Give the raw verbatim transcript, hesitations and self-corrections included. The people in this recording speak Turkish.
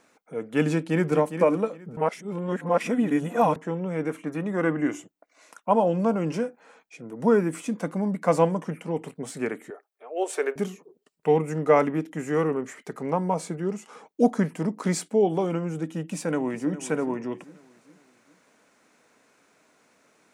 gelecek yeni draftlarla Maşevi'li şampiyonluğu hedeflediğini görebiliyorsun. Ama ondan önce şimdi bu hedef için takımın bir kazanma kültürü oturtması gerekiyor. Yani on senedir doğru düzgün galibiyet gözü görmemiş bir takımdan bahsediyoruz. O kültürü Chris Paul'la önümüzdeki iki sene boyunca, üç sene boyunca oturtmak